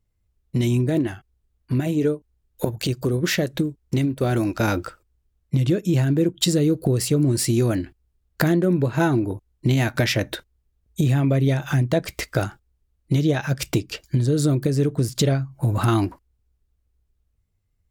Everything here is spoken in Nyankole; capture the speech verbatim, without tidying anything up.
neyingana mayiro obukiikuro bushatu n'emitwaro nkaaga. Niryo ihamba erikukizayo kwosya omu nsi yoona, kandi omu buhango n'eya kashatu. Ihamba rya Antarctica n'erya Arctic nizo zonka ezirikuzikira obuhango.